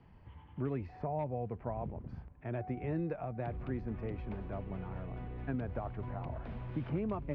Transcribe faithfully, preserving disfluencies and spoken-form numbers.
really solve all the problems. And at the end of that presentation in Dublin, Ireland, I met Doctor Power. He came up and